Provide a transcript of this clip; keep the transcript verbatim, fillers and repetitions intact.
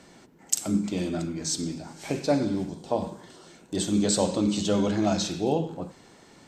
함께 나누겠습니다. 팔 장 이후부터 예수님께서 어떤 기적을 행하시고